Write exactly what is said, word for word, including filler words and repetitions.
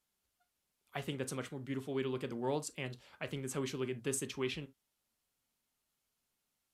I think that's a much more beautiful way to look at the world, and I think that's how we should look at this situation.